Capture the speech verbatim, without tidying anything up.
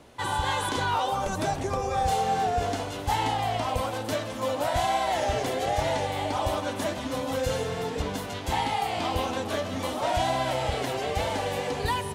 Let's go. I wanna take you away. Hey. I wanna take you away. I wanna take you away. Hey. I wanna take you away. Let's